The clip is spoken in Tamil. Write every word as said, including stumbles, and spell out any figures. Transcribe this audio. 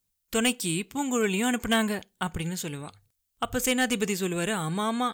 துணைக்கு பூங்குழலியும் அனுப்புனாங்க அப்படின்னு சொல்லுவா. அப்ப சேனாதிபதி சொல்லுவாரு, ஆமா ஆமா